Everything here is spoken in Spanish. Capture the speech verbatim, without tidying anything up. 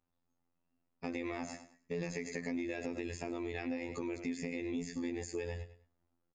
Además, es la sexta candidata del estado Miranda en convertirse en Miss Venezuela.